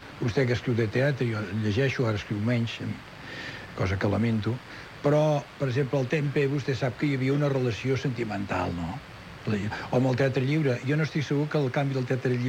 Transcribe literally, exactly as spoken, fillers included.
Vostè que escriu de teatre, jo llegeixo, ara escriu menys, cosa que lamento, però, per exemple, al T M P vostè sap que hi havia una relació sentimental, no? O amb el teatre lliure. Jo no estic segur que el canvi del teatre lliure